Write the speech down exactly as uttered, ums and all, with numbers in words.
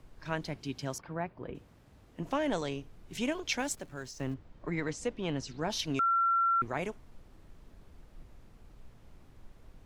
contact details correctly. And finally, if you don't trust the person or your recipient is rushing you right away,